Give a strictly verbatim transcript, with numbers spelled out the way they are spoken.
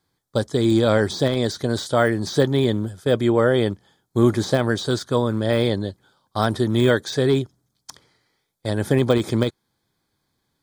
but they are saying it's going to start in Sydney in February and move to San Francisco in May and then on to New York City. And if anybody can make